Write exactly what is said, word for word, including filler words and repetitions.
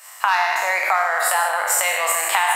Hi, I'm Terry Carver of Saddlebrook Stables in Castle.